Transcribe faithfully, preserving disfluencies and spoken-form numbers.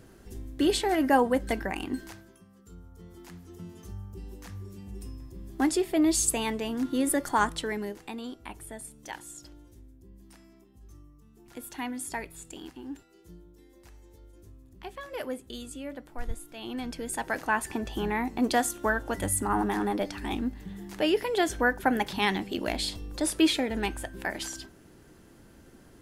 Be sure to go with the grain. Once you finish sanding, use a cloth to remove any excess dust. It's time to start staining. I found it was easier to pour the stain into a separate glass container and just work with a small amount at a time, but you can just work from the can if you wish. Just be sure to mix it first.